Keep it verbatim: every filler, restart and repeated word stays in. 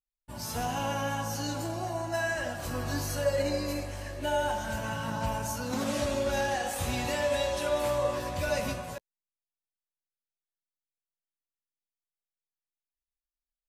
साज हूँ मैं खुद से ही नाराज हूँ मैं सीने में जो कहीं